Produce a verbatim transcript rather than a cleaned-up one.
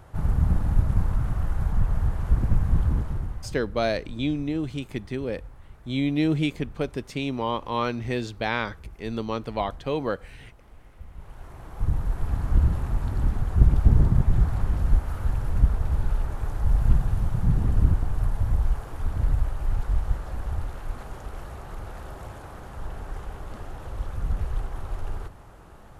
But you knew he could do it. You knew he could put the team on, on his back in the month of October.